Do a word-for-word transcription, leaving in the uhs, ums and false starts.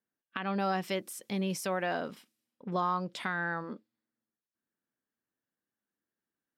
I don't know if it's any sort of long-term